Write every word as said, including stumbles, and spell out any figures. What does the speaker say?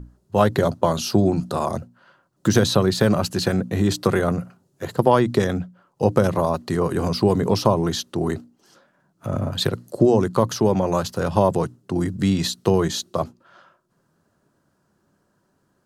vaikeampaan suuntaan. Kyseessä oli sen asti sen historian ehkä vaikein operaatio, johon Suomi osallistui. Siellä kuoli kaksi suomalaista ja haavoittui viisitoista.